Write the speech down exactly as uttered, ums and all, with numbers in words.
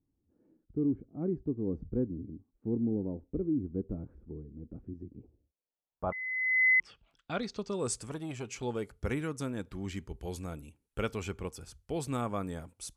ktorú už Aristoteles pred ním formuloval v prvých vetách svojej metafyziky. Aristoteles tvrdí, že človek prirodzene túži po poznaní, pretože proces poznávania,